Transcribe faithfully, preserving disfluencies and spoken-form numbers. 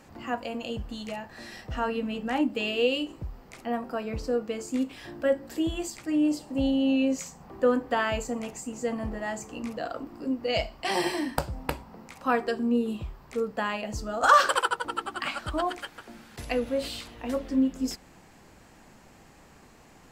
have any idea how you made my day. Alam ko, you're so busy. But please, please, please, don't die sa next season ng The Last Kingdom. Kundi, part of me will die as well. I hope, I wish, I hope to meet you soon.